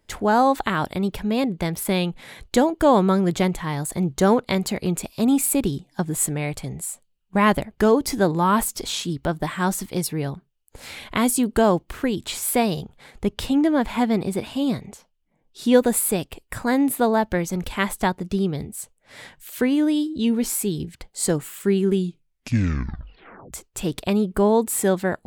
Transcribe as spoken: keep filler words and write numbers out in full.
twelve out, and he commanded them, saying, "Don't go among the Gentiles, and don't enter into any city of the Samaritans. Rather, go to the lost sheep of the house of Israel. As you go, preach, saying, the kingdom of heaven is at hand. Heal the sick, cleanse the lepers, and cast out the demons. Freely you received, so freely give. Take any gold, silver,